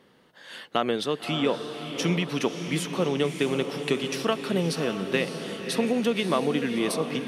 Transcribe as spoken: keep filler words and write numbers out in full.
라면서 뒤이어 준비 부족, 미숙한 운영 때문에 국격이 추락한 행사였는데 성공적인 마무리를 위해서